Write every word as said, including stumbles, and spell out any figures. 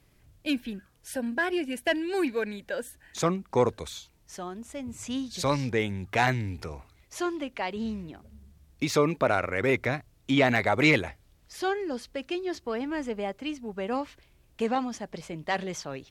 En fin, son varios y están muy bonitos. Son cortos. Son sencillos. Son de encanto. Son de cariño. Y son para Rebeca y Ana Gabriela. Son los pequeños poemas de Beatriz Buberov que vamos a presentarles hoy.